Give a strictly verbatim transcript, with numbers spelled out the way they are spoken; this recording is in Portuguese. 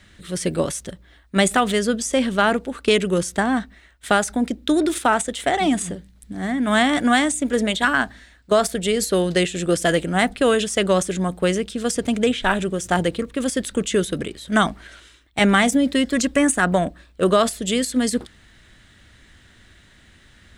que você gosta. Mas talvez observar o porquê de gostar faz com que tudo faça diferença. Uhum. Né? Não é, não é simplesmente, ah, gosto disso ou deixo de gostar daquilo. Não é porque hoje você gosta de uma coisa que você tem que deixar de gostar daquilo porque você discutiu sobre isso. Não. É mais no intuito de pensar, bom, eu gosto disso, mas o